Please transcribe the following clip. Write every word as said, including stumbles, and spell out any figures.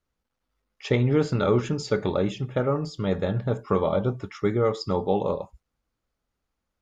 Changes in ocean circulation patterns may then have provided the trigger of snowball Earth.